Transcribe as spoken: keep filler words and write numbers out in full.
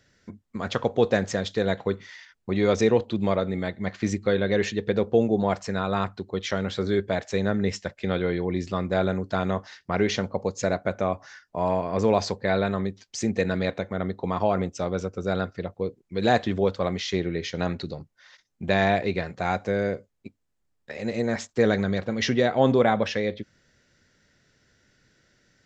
már csak a potenciális tényleg, hogy, hogy ő azért ott tud maradni, meg, meg fizikailag erős. Ugye például Pongo Marcinál láttuk, hogy sajnos az ő percei nem néztek ki nagyon jól Izland ellen, utána már ő sem kapott szerepet a, a, az olaszok ellen, amit szintén nem értek, mert amikor már harminccal vezet az ellenfél, akkor vagy lehet, hogy volt valami sérülése, nem tudom. De igen, tehát én, én ezt tényleg nem értem. És ugye Andorrába se értjük,